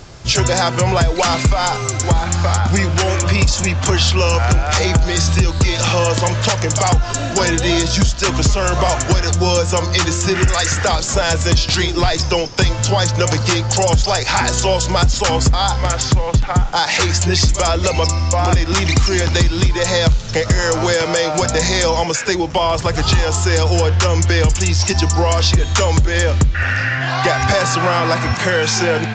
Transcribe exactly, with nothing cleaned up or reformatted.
Trigger happen, I'm like Wi-Fi. Wi-Fi. We want peace, we push love. Pavement still get hugs. I'm talking about what it is. You still concerned about what it was. I'm in the city like stop signs and street lights. Don't think twice, never get crossed like hot sauce. My sauce hot. My sauce hot. I hate snitches, but I love my when they leave the crib, they leave the hair. And everywhere, man, what the hell? I'ma stay with bars like a jail cell or a dumbbell. Please get your bra, she a dumbbell. Got passed around like a carousel.